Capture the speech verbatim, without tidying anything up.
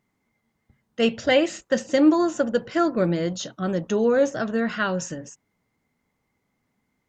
They placed the symbols of the pilgrimage on the doors of their houses.